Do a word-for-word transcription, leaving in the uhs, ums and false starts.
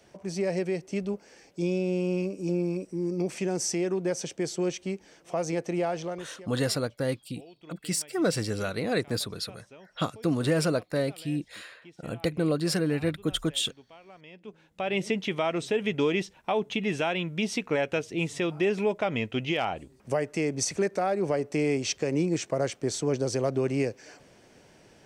E é revertido em, em, no financeiro dessas pessoas que fazem a triagem lá nesse... मुझे ऐसा लगता है कि अब किसके मैसेजेस आ रहे हैं यार इतने सुबह सुबह। हाँ, तो मुझे ऐसा लगता है कि टेक्नोलॉजी से रिलेटेड कुछ कुछ para incentivar os servidores a utilizarem bicicletas em seu deslocamento diário. Vai ter bicicletário, vai ter escaninhos para as pessoas da zeladoria